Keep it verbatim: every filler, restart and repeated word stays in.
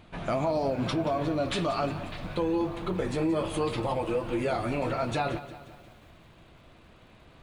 然后我们厨房现在基本按都跟北京的所有厨房，我觉得不一样，因为我是按家里。